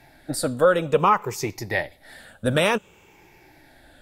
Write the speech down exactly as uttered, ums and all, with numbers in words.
subverting democracy today. The man